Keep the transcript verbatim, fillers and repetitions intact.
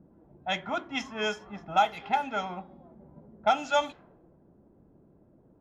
A good disease is like a candle. Consume